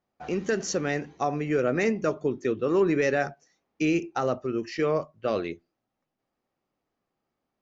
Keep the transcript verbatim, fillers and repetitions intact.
intensament al millorament del cultiu de l'olivera i a la producció d'oli.